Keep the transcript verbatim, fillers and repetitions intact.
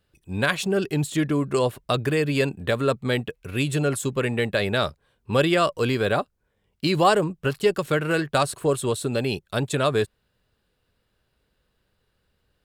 National institute of agrarian development regional superintendent అయిన Mariya Oliveira, ఈ వారం ప్రత్యేక ఫెడరల్ టాస్క్ఫోర్స్ వస్తుందని అంచనా వేస్తున్నారు.